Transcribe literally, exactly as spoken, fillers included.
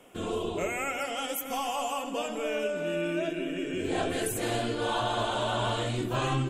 Escambanueli, Yabeselwa Ivan,